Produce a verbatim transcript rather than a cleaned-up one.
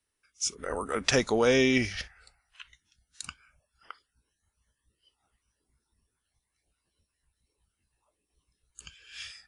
So now we're going to take away